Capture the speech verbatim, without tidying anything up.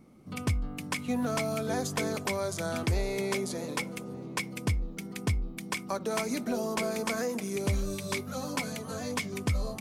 You know, last night was amazing. Although you blow my mind, you blow my mind, you blow